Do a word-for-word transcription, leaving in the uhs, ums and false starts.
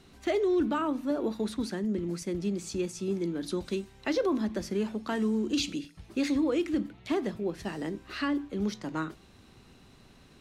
فإنه البعض وخصوصا من المساندين السياسيين للمرزوقي عجبهم هالتصريح وقالوا إيش بيه يا أخي، هو يكذب؟ هذا هو فعلا حال المجتمع.